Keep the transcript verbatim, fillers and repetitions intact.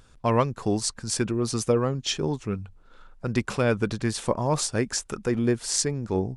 Our uncles consider us as their own children, and declare that it is for our sakes that they live single,